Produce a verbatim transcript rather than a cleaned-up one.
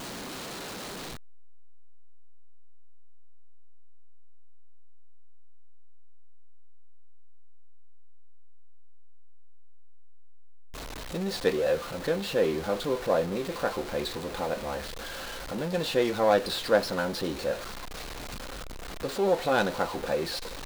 In this video, I'm going to show you how to apply Miele crackle paste with a palette knife. I'm then going to show you how I distress an antique it. Before applying the crackle paste,